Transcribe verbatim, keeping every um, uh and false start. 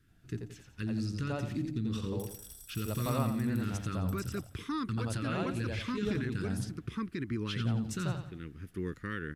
על נזותה הטבעית במרכאות של הפרה ממנה נעשתה המוצא. המטרה היא להשאיר אותה שהמוצא